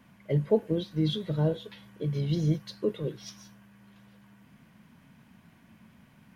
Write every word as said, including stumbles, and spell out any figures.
Elle propose des ouvrages et des visites aux touristes.